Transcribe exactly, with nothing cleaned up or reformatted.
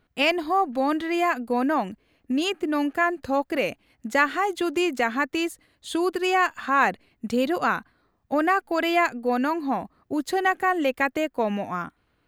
ᱮᱱᱦᱚᱸ ᱵᱚᱱᱰ ᱨᱮᱭᱟᱜ ᱜᱚᱱᱚᱝ ᱱᱤᱛ ᱱᱚᱝᱠᱟᱱ ᱛᱷᱚᱠ ᱨᱮ ᱡᱟᱦᱟᱸᱭ ᱡᱩᱫᱤ ᱡᱟᱦᱟᱸᱛᱤᱥ ᱥᱩᱫᱽ ᱨᱮᱭᱟᱜ ᱦᱟᱨ ᱰᱷᱮᱨᱚᱜᱼᱟ, ᱚᱱᱟ ᱠᱚᱨᱮᱭᱟᱜ ᱜᱚᱱᱚᱝ ᱦᱚᱸ ᱩᱪᱷᱟᱹᱱ ᱟᱠᱟᱱ ᱞᱮᱠᱟᱛᱮ ᱠᱚᱢᱚᱜᱼᱟ ᱾